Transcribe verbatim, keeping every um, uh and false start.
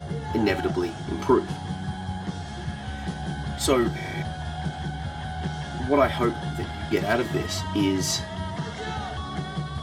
inevitably improve. So, what I hope that you get out of this is